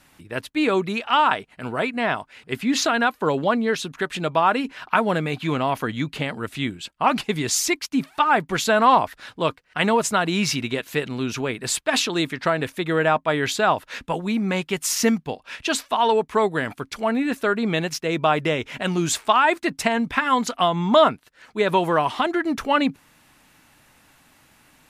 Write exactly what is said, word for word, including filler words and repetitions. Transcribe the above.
That's B O D I. And right now, if you sign up for a one-year subscription to Body, I want to make you an offer you can't refuse. I'll give you sixty-five percent off. Look, I know it's not easy to get fit and lose weight, especially if you're trying to figure it out by yourself, but we make it simple. Just follow a program for twenty to thirty minutes day by day and lose five to ten pounds a month. We have over one hundred twenty